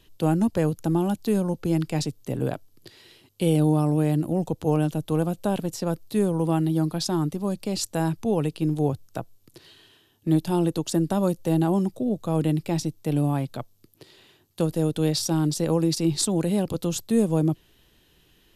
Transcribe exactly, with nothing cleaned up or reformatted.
nopeuttamalla työlupien käsittelyä. E U-alueen ulkopuolelta tulevat tarvitsevat työluvan, jonka saanti voi kestää puolikin vuotta. Nyt hallituksen tavoitteena on kuukauden käsittelyaika. Toteutuessaan se olisi suuri helpotus työvoima